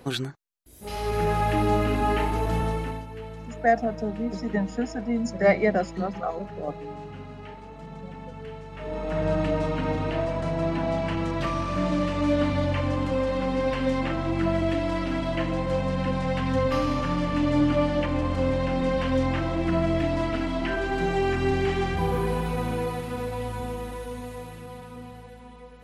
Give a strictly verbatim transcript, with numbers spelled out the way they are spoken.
нужно. Später zerrief sie den Schlüsseldienst, der ihr das Schloss aufbaute.